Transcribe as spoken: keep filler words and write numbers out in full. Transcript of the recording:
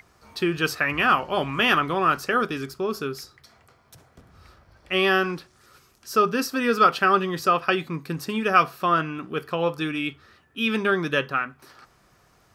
to just hang out. Oh man, I'm going on a tear with these explosives. And so this video is about challenging yourself, how you can continue to have fun with Call of Duty even during the dead time.